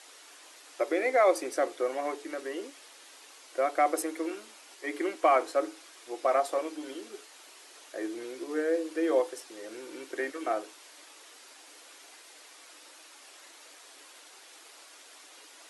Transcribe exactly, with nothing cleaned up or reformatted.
tá bem legal assim, sabe? Tô numa rotina bem... Então acaba assim que eu não, meio que não paro, sabe? Vou parar só no domingo. Aí domingo é day off, assim, eu não, não treino nada.